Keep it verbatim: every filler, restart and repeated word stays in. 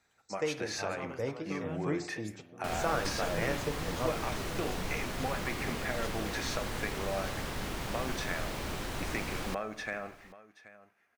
Statements on banking and free speech signed by Manson and others. Well, I thought it might be comparable to something like Motown. You think of Motown, Motown,